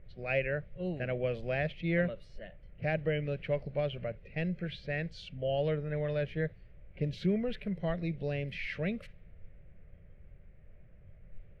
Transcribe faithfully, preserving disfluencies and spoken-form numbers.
It's lighter Ooh, than it was last year. I'm upset. Cadbury milk chocolate bars are about ten percent smaller than they were last year. Consumers can partly blame shrink